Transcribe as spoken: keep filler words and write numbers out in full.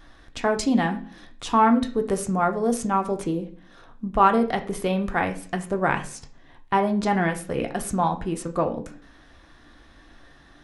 Troutina, charmed with this marvelous novelty, bought it at the same price as the rest, adding generously a small piece of gold.